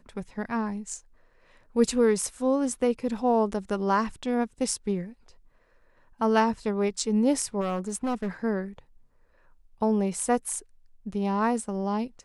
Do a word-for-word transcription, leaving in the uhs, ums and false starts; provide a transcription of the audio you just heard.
with her eyes, which were as full as they could hold of the laughter of the Spirit, a laughter which in this world is never heard, only sets the eyes alight